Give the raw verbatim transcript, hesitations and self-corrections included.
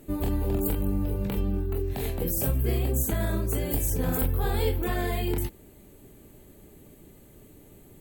If something sounds, it's not quite right.